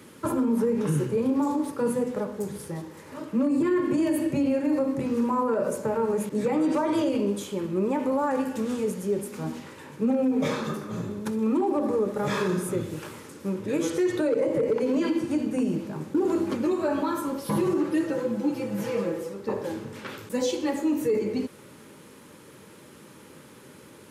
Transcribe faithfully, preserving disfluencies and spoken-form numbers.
По-разному зависит. Я не могу сказать про курсы. Но я без перерыва принимала, старалась. Я не болею ничем. У меня была аритмия с детства. Ну, много было проблем с этим. Я считаю, что это элемент еды. Там. Ну вот кедровое масло все вот это вот будет делать. Вот это. Защитная функция эпителия.